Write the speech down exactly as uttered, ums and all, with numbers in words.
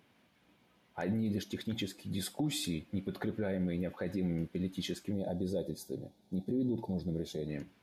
Одни лишь технические дискуссии, не подкрепляемые необходимыми политическими обязательствами, не приведут к нужным решениям.